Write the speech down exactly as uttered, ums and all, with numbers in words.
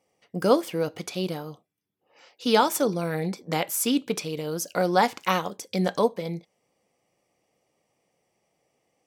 go through a potato. He also learned that seed potatoes are left out in the open